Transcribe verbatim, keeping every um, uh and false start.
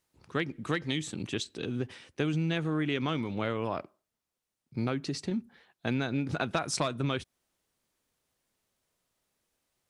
Greg Greg Newsome, just uh, there was never really a moment where I like noticed him, and then that's like the most